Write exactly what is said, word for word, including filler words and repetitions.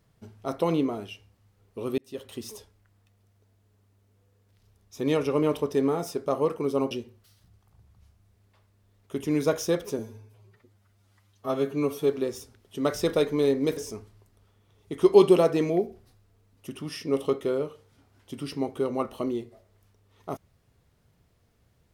À ton image, revêtir Christ. Seigneur, je remets entre tes mains ces paroles que nous allons dire. Que tu nous acceptes avec nos faiblesses. Tu m'acceptes avec mes médecins. Et qu'au-delà des mots, tu touches notre cœur. Tu touches mon cœur, moi le premier.